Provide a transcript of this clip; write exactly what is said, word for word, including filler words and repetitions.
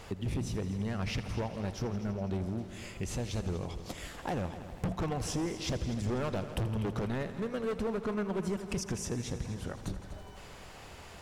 du Festival Lumière. À chaque fois, on a toujours le même rendez-vous et ça, j'adore. Alors, pour commencer, Chaplin's Word, tout le monde le connaît, mais malgré tout, on va quand même redire qu'est-ce que c'est le Chaplin's Word.